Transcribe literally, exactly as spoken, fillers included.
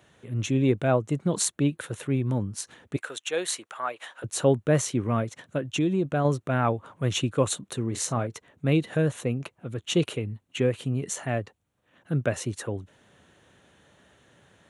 and Julia Bell did not speak for three months because Josie Pye had told Bessie Wright that Julia Bell's bow when she got up to recite made her think of a chicken jerking its head, and Bessie told